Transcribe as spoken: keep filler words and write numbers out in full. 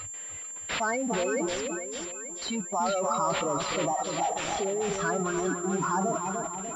Find ways to borrow confidence for that scary time when you haven't